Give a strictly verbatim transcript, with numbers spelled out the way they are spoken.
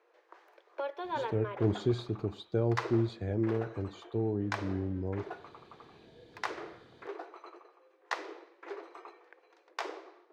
Stack consisted of Stealthy's hammer and story during mode.